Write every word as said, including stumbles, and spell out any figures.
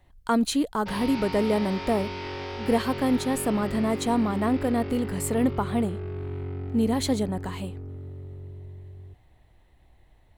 आमची आघाडी बदलल्यानंतर ग्राहकांच्या समाधानाच्या मानांकनातील घसरण पाहणे निराशाजनक आहे.